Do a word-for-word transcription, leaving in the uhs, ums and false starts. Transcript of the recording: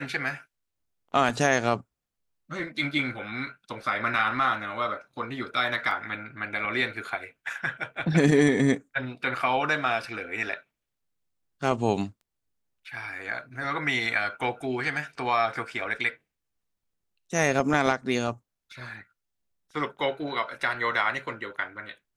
ใช่ไหมอ่าใช่ครับเฮ้ยจริงๆผมสงสัยมานานมากนะว่าแบบคนที่อยู่ใต้หน้ากากมันมันดาโลเรียนคือใครจนจนเขาได้มาเฉลยนี่แหละครับผมใช่อะแล้วก็มีเอ่อโกกูใช่ไหมตัวเขียวๆเล็กใช่ครับน่ารักดีครับๆใช่สรุปโกกูกับอาจารย์โยดานี่คนเดียวกันปะเนี่ย